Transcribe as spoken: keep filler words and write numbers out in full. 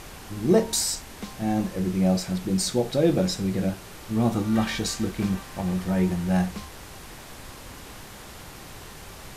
lips, and everything else has been swapped over, so we get a rather luscious looking Ronald Reagan there.